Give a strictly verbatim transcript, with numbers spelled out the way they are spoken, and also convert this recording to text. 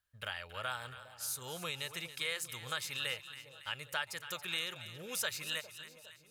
ड्रायव्हरान स म्हयने तरी केंस धुंवन आशिल्ले आनी ताचे तकलेर मूस आशिल्ले.